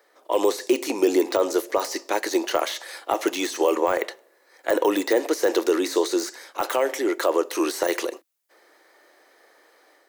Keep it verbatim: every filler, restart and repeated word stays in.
Almost eighty million tons of plastic packaging trash are produced worldwide, and only ten percent of the resources are currently recovered through recycling.